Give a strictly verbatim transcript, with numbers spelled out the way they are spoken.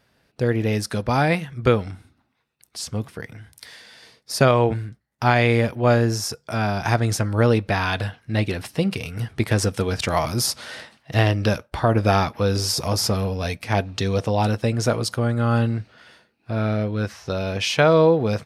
thirty days go by, boom, smoke free. So I was uh, having some really bad negative thinking because of the withdrawals. And part of that was also like had to do with a lot of things that was going on uh, with the show, with